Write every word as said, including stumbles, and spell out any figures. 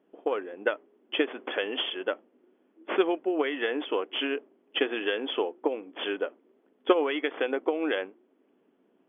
惑人的，却是诚实的；似乎不为人所知，却是人所共知的。作为一个神的工人，